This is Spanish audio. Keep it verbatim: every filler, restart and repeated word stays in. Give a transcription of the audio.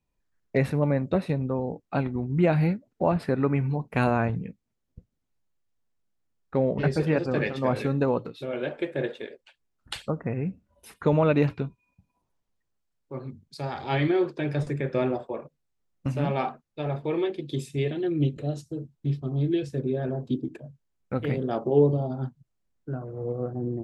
ese momento haciendo algún viaje o hacer lo mismo cada año, como una Eso, especie de eso reno- estaría renovación chévere. de La votos. verdad es que estaría chévere. Ok. ¿Cómo lo harías tú? Pues, o sea, a mí me gustan casi que todas las formas. O sea, Ujú. la, o sea, la forma que quisieran en mi casa, mi familia, sería la típica. Ok. Eh, la boda, la boda